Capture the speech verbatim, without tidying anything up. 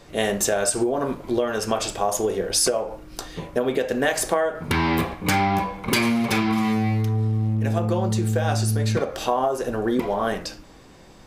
And uh, so we want to learn as much as possible here. So then we get the next part. And if I'm going too fast, just make sure to pause and rewind.